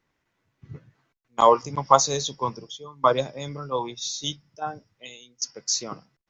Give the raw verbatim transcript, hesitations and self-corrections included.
En la última fase de su construcción, varias hembras lo visitan e inspeccionan.